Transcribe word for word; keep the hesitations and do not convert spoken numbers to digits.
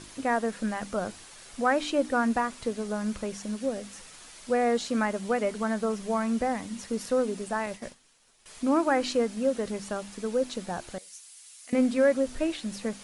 gather from that book why she had gone back to the lone place in the woods, whereas she might have wedded one of those warring barons who sorely desired her, nor why she had yielded herself to the witch of that place, and endured with patience her